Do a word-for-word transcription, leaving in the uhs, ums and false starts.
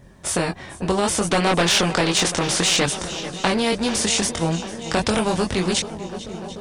была создана большим количеством существ, а не одним существом, которого вы привычны